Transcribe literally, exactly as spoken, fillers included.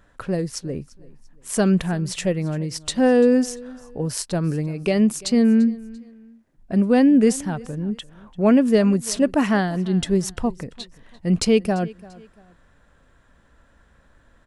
closely, sometimes treading on his toes or stumbling against him. And when this happened, one of them would slip a hand into his pocket and take out